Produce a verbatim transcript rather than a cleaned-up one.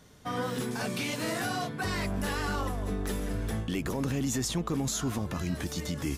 Les grandes réalisations commencent souvent par une petite idée.